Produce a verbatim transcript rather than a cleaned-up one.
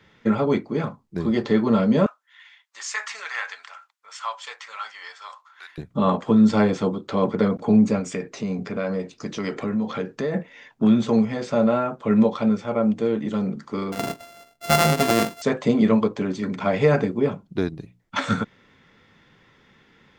하고 있고요. 네. 그게 되고 나면 이제 세팅을 해야 됩니다. 사업 세팅을 하기 위해서 네. 어, 본사에서부터 그다음에 공장 세팅, 그다음에 그쪽에 벌목할 때 운송 회사나 벌목하는 사람들 이런 그 세팅 이런 것들을 지금 다 해야 되고요. 네네.